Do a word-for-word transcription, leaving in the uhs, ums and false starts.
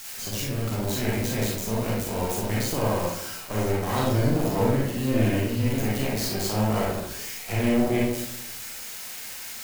Sandsynligheden kommer til at indtage som formand for, for Venstre og, og jo en meget ledende rolle i, i hele regeringssamarbejdet. Han er jo en